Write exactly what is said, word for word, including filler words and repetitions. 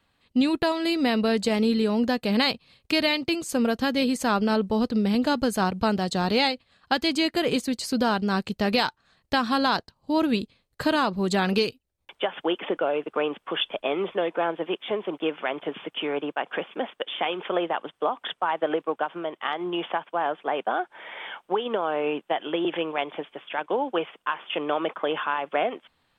New town ਲਈ member ਜੈਨੀ ਲਿਓਂਗ ਦਾ ਕਹਿਣਾ ਹੈ ਕਿ ਰੈਂਟਿੰਗ ਸਮਰੱਥਾ ਦੇ ਹਿਸਾਬ ਨਾਲ ਬਹੁਤ ਮਹਿੰਗਾ ਬਾਜ਼ਾਰ ਬਣਦਾ ਜਾ ਰਿਹਾ ਹੈ ਅਤੇ ਜੇਕਰ ਇਸ ਵਿੱਚ ਸੁਧਾਰ ਨਾ ਕੀਤਾ ਗਿਆ ਤਾਂ ਹਾਲਾਤ ਹੋਰ ਵੀ ਖਰਾਬ ਹੋ ਜਾਣਗੇ। Just weeks ago, the Greens pushed to end no grounds evictions and give renters security by Christmas, but shamefully that was blocked by the Liberal government and New South Wales Labor. We know that leaving renters to struggle with astronomically high rents.